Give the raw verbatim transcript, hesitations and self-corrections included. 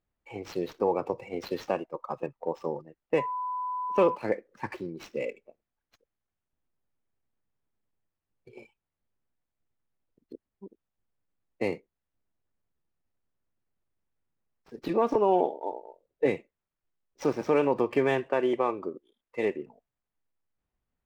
編集し、動画撮って編集したりとか、全部構想を練って、それを作品にして、みたいな。ええ。自分はその、ええ、そうですね、それのドキュメンタリー番組、テレビの